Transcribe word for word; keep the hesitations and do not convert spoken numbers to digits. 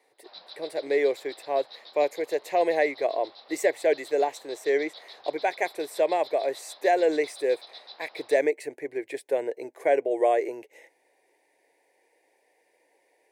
contact me or through Todd via Twitter. Tell me how you got on. This episode is the last in the series. I'll be back after the summer. I've got a stellar list of academics and people who've just done incredible writing